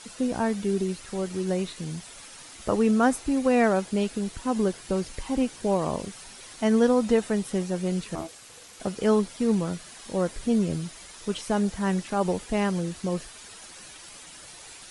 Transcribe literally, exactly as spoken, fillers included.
our duties toward relations, but we must beware of making public those petty quarrels and little differences of interest, of ill humor or opinion, which sometimes trouble families most